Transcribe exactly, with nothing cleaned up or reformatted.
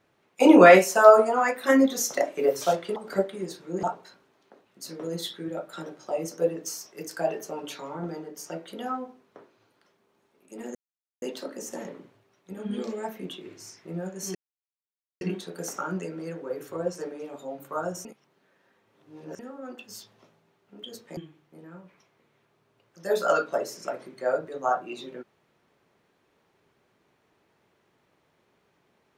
Anyway, so, you know, I kind of just stayed. It's like, you know, Kirky is really up. It's a really screwed up kind of place, but it's it's got its own charm, and it's like, you know, you know, they, they took us in. You know, mm-hmm. we were refugees. You know, the city mm-hmm. took us on. They made a way for us. They made a home for us. And, you know, I'm just, I'm just paying, you know. But there's other places I could go. It'd be a lot easier to